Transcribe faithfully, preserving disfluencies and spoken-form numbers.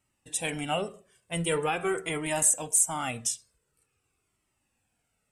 the terminal and the arrival areas outside.